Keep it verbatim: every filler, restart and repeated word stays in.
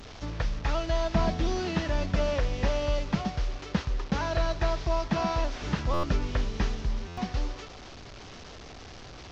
I'll never do it again. I'd rather focus on me.